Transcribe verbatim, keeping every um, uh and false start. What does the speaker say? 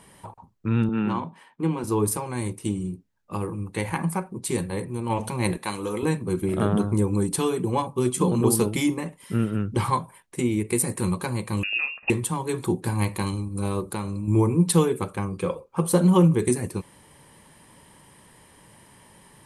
Ừ, ừ, Đó, nhưng mà rồi sau này thì ở cái hãng phát triển đấy nó nó càng ngày lại càng lớn lên, bởi vì là được ờ, nhiều người chơi đúng không, ưa chuộng đúng mua đúng đúng. skin đấy. Ừ, ừ, Đó thì cái giải thưởng nó càng ngày càng khiến cho game thủ càng ngày càng ờ, càng muốn chơi và càng kiểu hấp dẫn hơn về cái giải thưởng.